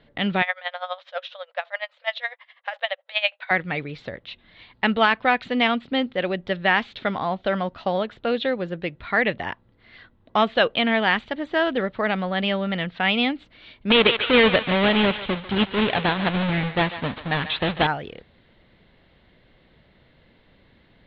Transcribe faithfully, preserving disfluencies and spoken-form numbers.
environmental, social, and governance measure has been a big part of my research. And BlackRock's announcement that it would divest from all thermal coal exposure was a big part of that. Also, in our last episode, the report on Millennial Women in Finance made it clear that millennials care deeply about having their investments match their values.